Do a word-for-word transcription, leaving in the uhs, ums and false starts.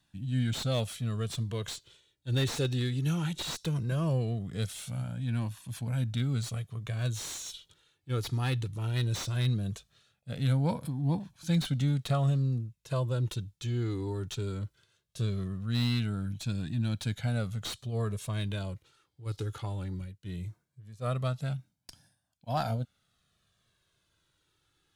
you yourself, you know, read some books, and they said to you, you know, I just don't know if, uh, you know, if, if what I do is like what God's, you know, it's my divine assignment. Uh, you know, what what things would you tell him, tell them to do, or to to read, or to, you know, to kind of explore to find out what their calling might be? Have you thought about that? Well, I would